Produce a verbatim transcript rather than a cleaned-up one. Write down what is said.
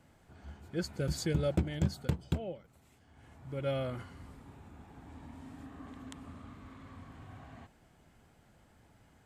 This stuff seal up, man. This stuff hard. But uh